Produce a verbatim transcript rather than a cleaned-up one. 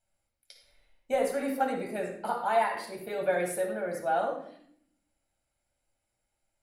Yeah, it's really funny because I actually feel very similar as well.